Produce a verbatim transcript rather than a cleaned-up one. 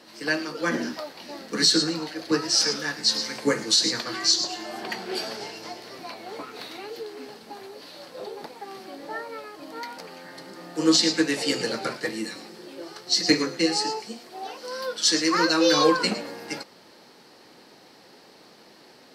El alma guarda. Por eso el único que puede sanar esos recuerdos se llama Jesús. Uno siempre defiende la parteridad. Si te golpeas el pie, tu cerebro da una orden de